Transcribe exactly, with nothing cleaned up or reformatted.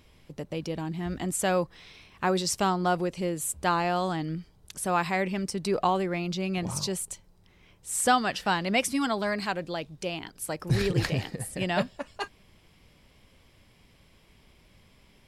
that they did on him. And so I was just fell in love with his style. And so I hired him to do all the arranging, and wow. it's just so much fun. It makes me want to learn how to like dance, like really dance, you know?